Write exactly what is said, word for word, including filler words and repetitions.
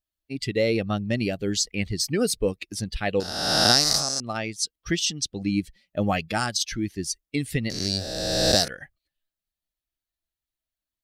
Today, among many others, and his newest book is entitled Nine Common Lies Christians Believe and Why God's Truth is Infinitely Better.